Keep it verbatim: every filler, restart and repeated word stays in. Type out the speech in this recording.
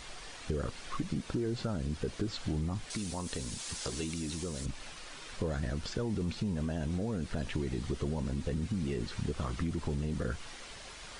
There are pretty clear signs that this will not be wanting, if the lady is willing, for I have seldom seen a man more infatuated with a woman than he is with our beautiful neighbour.